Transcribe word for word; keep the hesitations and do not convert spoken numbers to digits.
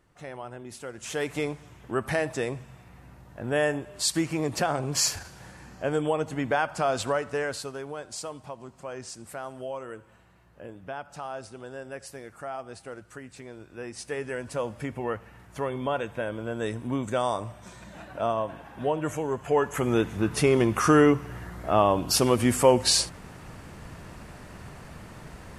Came on him, he started shaking, repenting, and then speaking in tongues, and then wanted to be baptized right there. So they went in some public place and found water and, and baptized him. And then next thing, a crowd, they started preaching, and they stayed there until people were throwing mud at them, and then they moved on. Um, wonderful report from the, the team and crew. Um, some of you folks